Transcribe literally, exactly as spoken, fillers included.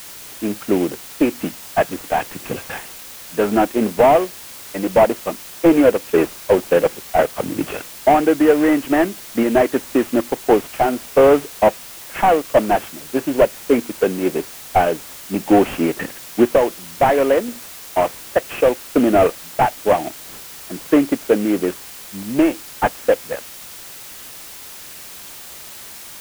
include Haiti at this particular time. It does not involve anybody from any other place outside of the CARICOM region. Under the arrangement, the United States may propose transfers of CARICOM nationals. This is what Saint Kitts and Nevis has negotiated, without violence or sexual criminal background. And Saint Kitts and Nevis may accept them.